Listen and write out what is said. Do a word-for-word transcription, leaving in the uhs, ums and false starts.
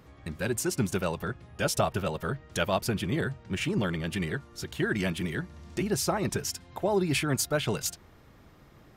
embedded systems developer, desktop developer, DevOps engineer, machine learning engineer, security engineer, data scientist, quality assurance specialist.